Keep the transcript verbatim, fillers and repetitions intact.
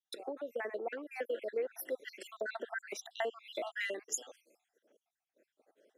Trudi seine langjährige Lebensgeschichte habe ich eingestellt.